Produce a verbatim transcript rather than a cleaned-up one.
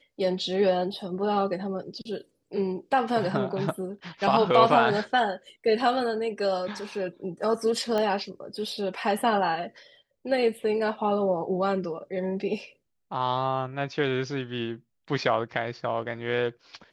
演职员全部要给他们，就是嗯，大部分要给他们工资，然后包他们的饭，给他们的那个就是要租车呀什么，就是拍下来那一次应该花了我五万多人民币啊，那确实是一笔不小的开销，感觉